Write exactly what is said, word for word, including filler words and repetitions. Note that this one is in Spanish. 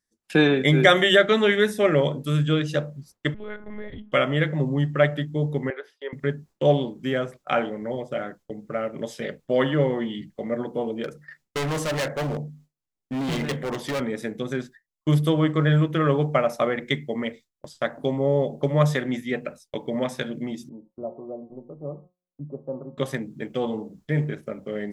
Sí, En sí. cambio, ya cuando vives solo, entonces yo decía, pues, ¿qué puedo comer? Y para mí era como muy práctico comer siempre todos los días algo, ¿no? O sea, comprar, no sé, pollo y comerlo todos los días. Pero no sabía cómo, ni en qué Ujú. porciones. Entonces, justo voy con el nutriólogo para saber qué comer. O sea, cómo, cómo hacer mis dietas o cómo hacer mis, mis platos de alimentación y que estén ricos en, en todos los nutrientes, tanto en